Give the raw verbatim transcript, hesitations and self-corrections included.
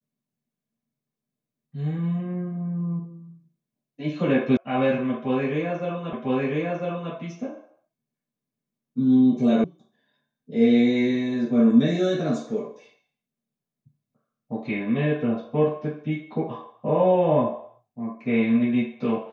Mm, híjole, pues a ver, ¿me podrías dar una, ¿me podrías dar una pista? Mm, claro. Es, bueno, un medio de transporte. Ok, un medio de transporte, pico. Oh, ok, un hilito.